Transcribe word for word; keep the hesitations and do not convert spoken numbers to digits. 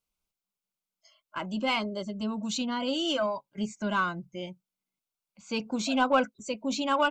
Ma dipende, se devo cucinare io, ristorante. Se cucina, qual- se cucina